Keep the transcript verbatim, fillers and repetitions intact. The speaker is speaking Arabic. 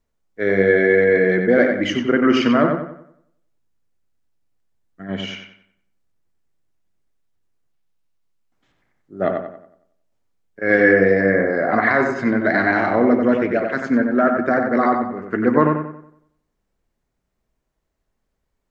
آه، بيلعب- بيشوط برجله الشمال. ماشي. لا. آه، انا حاسس ان يعني هقول لك دلوقتي إجابة. حاسس ان اللاعب بتاعك بيلعب في الليفر.